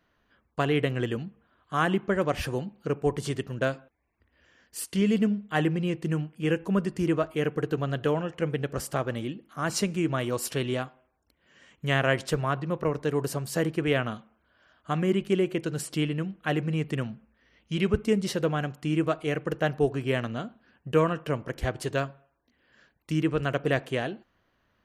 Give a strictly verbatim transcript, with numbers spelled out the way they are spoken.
പലയിടങ്ങളിലും ആലിപ്പഴ വർഷവും റിപ്പോർട്ട് ചെയ്തിട്ടുണ്ട്. സ്റ്റീലിനും അലുമിനിയത്തിനും ഇറക്കുമതി തീരുവ ഏർപ്പെടുത്തുമെന്ന ഡൊണാൾഡ് ട്രംപിന്റെ പ്രസ്താവനയിൽ ആശങ്കയുമായി ഓസ്ട്രേലിയ. ഞായറാഴ്ച മാധ്യമപ്രവർത്തകരോട് സംസാരിക്കവെയാണ് അമേരിക്കയിലേക്ക് എത്തുന്ന സ്റ്റീലിനും അലുമിനിയത്തിനും ഇരുപത്തിയഞ്ച് ശതമാനം തീരുവ ഏർപ്പെടുത്താൻ പോകുകയാണെന്ന് ഡൊണാൾഡ് ട്രംപ് പ്രഖ്യാപിച്ചത്. തീരുവ നടപ്പിലാക്കിയാൽ